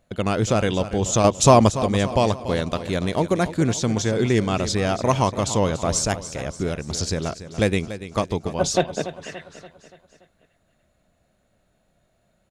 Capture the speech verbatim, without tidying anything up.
aikanaan Ysärin lopussa saamattomien palkkojen takia, niin onko näkynyt semmoisia ylimääräisiä rahakasoja tai säkkejä pyörimässä siellä Pledin katukuvassa?